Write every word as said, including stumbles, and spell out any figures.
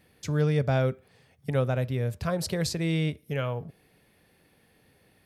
It's really about, you know, that idea of time scarcity, you know,